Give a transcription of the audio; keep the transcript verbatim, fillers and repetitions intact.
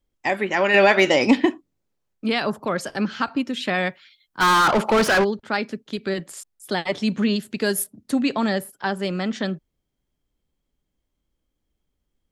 everything. I want to know everything. Yeah, of course. I'm happy to share. Uh, of course, I will try to keep it slightly brief because, to be honest, as I mentioned,